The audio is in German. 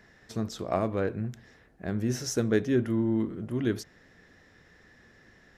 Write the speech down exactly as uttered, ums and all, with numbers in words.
Ausland zu arbeiten. Ähm, wie ist es denn bei dir? Du, du lebst